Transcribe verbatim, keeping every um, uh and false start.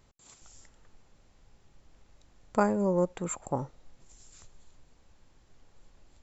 павел латушко